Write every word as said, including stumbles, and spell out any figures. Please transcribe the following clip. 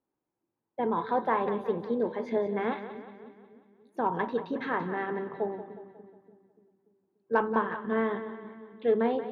แต่หมอเข้าใจในสิ่งที่หนูเผชิญนะสองอาทิตย์ที่ผ่านมามันคงลำบากมากหรือไม่